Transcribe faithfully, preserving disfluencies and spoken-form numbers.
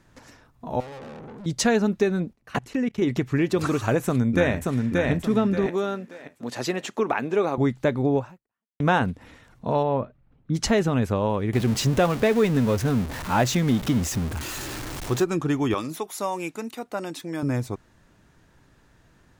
어, 이 차 예선 때는 가틸리케 이렇게 불릴 정도로 잘했었는데, 네. 했었는데 벤투 감독은 뭐 자신의 축구를 만들어가고 있다고 하지만 어, 이 차 예선에서 이렇게 좀 진땀을 빼고 있는 것은 아쉬움이 있긴 있습니다. 어쨌든 그리고 연속성이 끊겼다는 측면에서